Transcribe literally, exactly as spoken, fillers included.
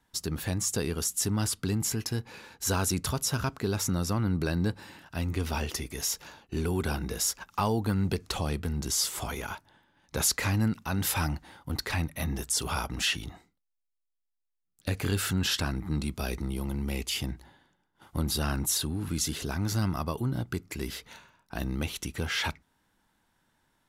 aus dem Fenster ihres Zimmers blinzelte, sah sie trotz herabgelassener Sonnenblende ein gewaltiges, loderndes, augenbetäubendes Feuer, das keinen Anfang und kein Ende zu haben schien. Ergriffen standen die beiden jungen Mädchen und sahen zu, wie sich langsam, aber unerbittlich ein mächtiger Schatten